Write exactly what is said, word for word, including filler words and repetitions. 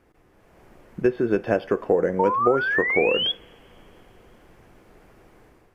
This is a test recording with VoiceRecord.